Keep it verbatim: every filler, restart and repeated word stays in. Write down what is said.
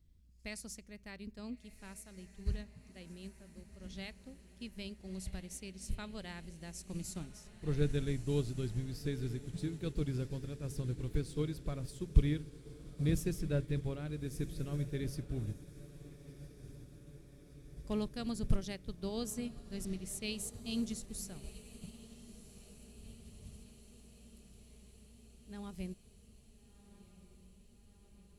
Peço ao secretário, então, que faça a leitura da ementa do projeto, que vem com os pareceres favoráveis das comissões. Projeto de Lei doze barra dois mil e seis, Executivo, que autoriza a contratação de professores para suprir necessidade temporária de excepcional interesse público. Colocamos o projeto doze barra dois mil e seis em discussão. Não havendo